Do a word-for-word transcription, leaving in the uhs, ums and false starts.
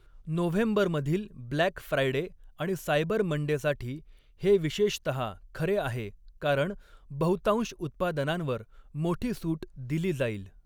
नोव्हेंबरमधील black Friday आणि cyber मंडेसाठी हे विशेषतः खरे आहे कारण बहुतांश उत्पादनांवर मोठी सूट दिली जाईल.